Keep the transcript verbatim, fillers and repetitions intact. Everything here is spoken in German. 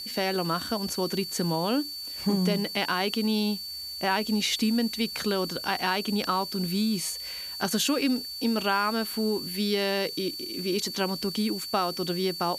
Fehler machen, und zwar dreizehn Mal, hm. und dann eine eigene, eine eigene Stimme entwickeln oder eine eigene Art und Weise. Also schon im, im Rahmen von, wie, wie ist die Dramaturgie aufgebaut oder wie baut